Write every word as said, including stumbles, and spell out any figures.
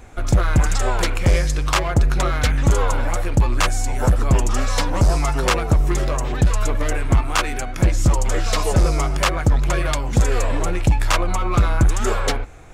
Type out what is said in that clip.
Pay cash, the card decline. I'm rocking Balenciaga. Rocking my coat like a free throw. Converting my money to peso. I'm selling my pet like I'm Play-Doh. Money keep calling my line.